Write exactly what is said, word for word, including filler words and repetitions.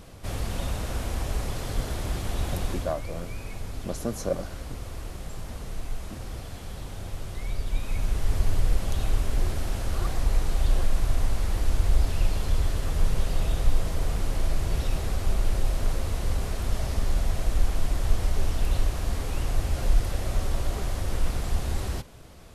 Complicato, eh? Abbastanza...